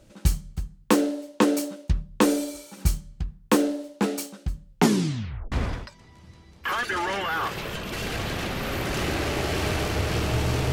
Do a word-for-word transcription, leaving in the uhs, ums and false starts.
Time to roll out.